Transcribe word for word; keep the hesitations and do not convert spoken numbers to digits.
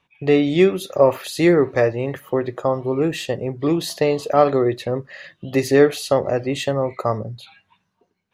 The use of zero-padding for the convolution in Bluestein's algorithm deserves some additional comment.